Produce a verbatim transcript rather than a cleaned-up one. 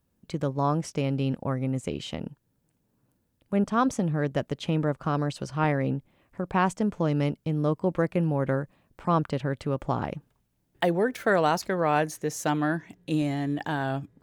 to the long-standing organization. When Thompson heard that the Chamber of Commerce was hiring, her past employment in local brick and mortar prompted her to apply. I worked for Alaska Rods this summer in uh,